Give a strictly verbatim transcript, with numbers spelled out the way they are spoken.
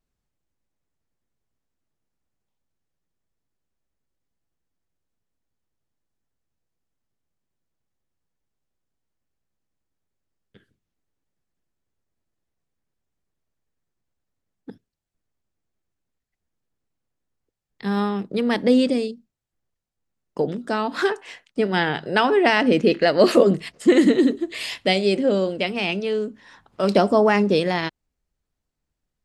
Ờ, nhưng mà đi thì cũng có nhưng mà nói ra thì thiệt là buồn. Tại vì thường chẳng hạn như ở chỗ cơ quan chị là